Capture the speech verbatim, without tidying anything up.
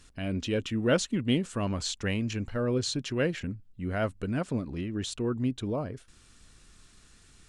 And yet you rescued me from a strange and perilous situation. You have benevolently restored me to life.